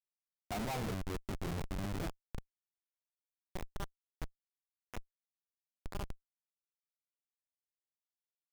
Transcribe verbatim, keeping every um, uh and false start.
难忘的节日。